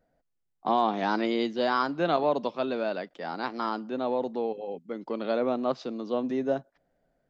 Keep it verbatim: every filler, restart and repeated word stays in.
اه يعني زي عندنا برضه، خلي بالك يعني احنا عندنا برضه بنكون غالبا نفس النظام دي ده.